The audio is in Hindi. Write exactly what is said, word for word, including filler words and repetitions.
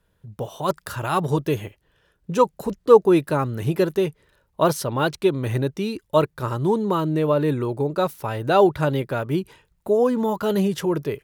बहुत खराब होते हैं जो खुद तो कोई काम नहीं करते और समाज के मेहनती और कानून मानने वाले लोगों का फ़ायदा उठाने का भी कोई मौका नहीं छोड़ते।